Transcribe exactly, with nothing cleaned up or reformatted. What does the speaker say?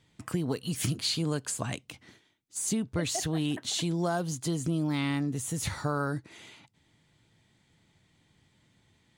exactly what you think she looks like. Super sweet. She loves Disneyland. This is her.